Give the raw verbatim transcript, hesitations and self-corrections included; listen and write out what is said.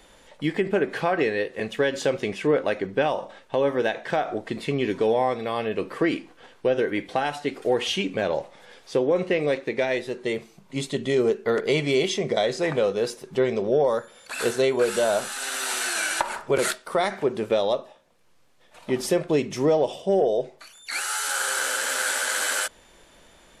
You can put a cut in it and thread something through it like a belt. However, that cut will continue to go on and on. It'll creep, whether it be plastic or sheet metal. So one thing, like the guys that they used to do, or aviation guys, they know this during the war, is they would, uh, when a crack would develop, you'd simply drill a hole